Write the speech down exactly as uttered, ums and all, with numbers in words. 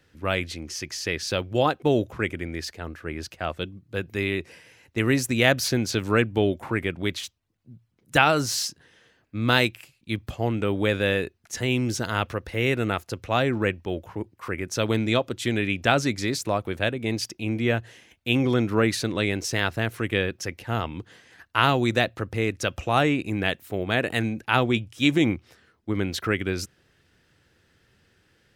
raging success. So white ball cricket in this country is covered, but there there is the absence of red ball cricket, which does make you ponder whether teams are prepared enough to play red ball cr- cricket. So when the opportunity does exist, like we've had against India, England recently and South Africa to come, are we that prepared to play in that format, and are we giving women's cricketers